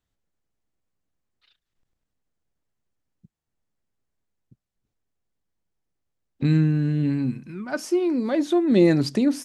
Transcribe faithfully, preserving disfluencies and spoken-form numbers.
Hum, assim, mais ou menos. Tem os